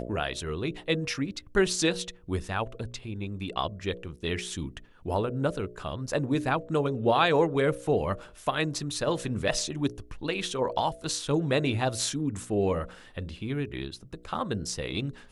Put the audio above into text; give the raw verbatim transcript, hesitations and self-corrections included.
rise early, entreat, persist, without attaining the object of their suit, while another comes, and without knowing why or wherefore, finds himself invested with the place or office so many have sued for. And here it is that the common saying,